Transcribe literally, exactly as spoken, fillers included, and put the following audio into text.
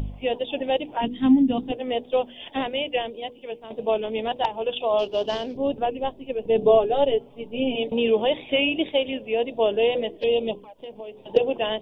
پیاده شدیم ولی از همون داخل مترو همه جمعیتی که به سمت بالا میومد در حال شعار دادن بود. ولی وقتی که به بالا رسیدیم نیروهای خیلی خیلی زیادی بالای مترو مفتاح وایساده بودن.